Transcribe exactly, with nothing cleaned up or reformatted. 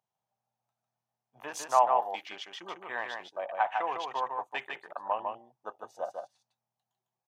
This novel features two appearances by actual historical figures among the possessed.